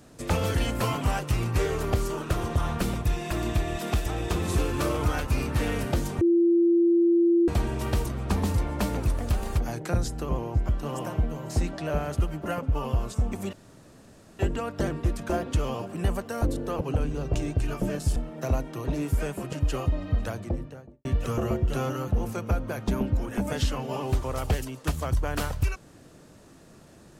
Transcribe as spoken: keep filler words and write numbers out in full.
I can't stop, stop. See class, don't be brand boss. If you they don't time they to catch up. We never thought to double on your kick, kill your face. Talato live fair for the job. Dagging it, dagging it, doro, doro. Ofe bagba jẹun kò lè fẹ́ ṣanwó. Kọ́ra bẹ́ẹ̀ ni tó fagbáná.